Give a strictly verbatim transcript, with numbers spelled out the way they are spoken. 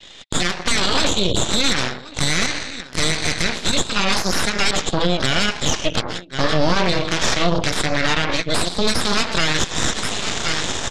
Já tá hoje em dia, tá? Tá, tá difícil a nossa sociedade como, né? Como o homem e o cachorro, que são melhores amigos, e começou lá atrás.